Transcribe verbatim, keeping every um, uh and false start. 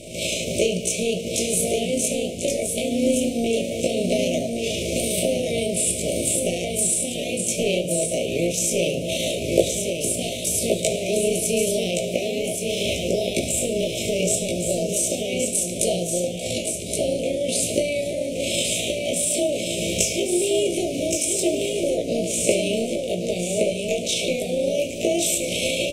They take disasters and they make them better. For instance, that side table that you're seeing, super easy like that, locks into place on both sides, double cup holders there. So, to me, the most important thing about a chair like this